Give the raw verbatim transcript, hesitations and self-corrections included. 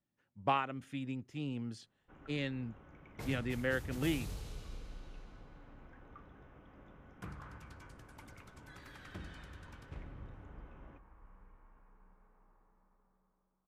bottom-feeding teams in, you know, the American League.